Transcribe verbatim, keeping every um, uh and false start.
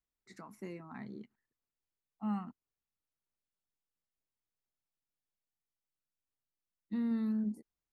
这种费用而已。嗯嗯，